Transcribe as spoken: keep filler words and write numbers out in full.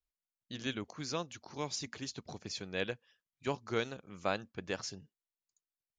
Il est le cousin du coureur cycliste professionnel Jørgen Vagn Pedersen.